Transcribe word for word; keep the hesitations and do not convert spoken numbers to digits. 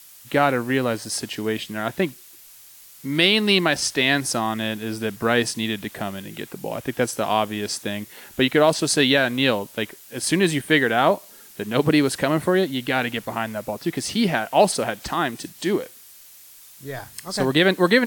got to realize the situation there. I think mainly my stance on it is that Bryce needed to come in and get the ball. I think that's the obvious thing. But you could also say, yeah, Neil, like as soon as you figured out that nobody was coming for you, you got to get behind that ball too, because he had also had time to do it. Yeah. Okay. So we're giving we're giving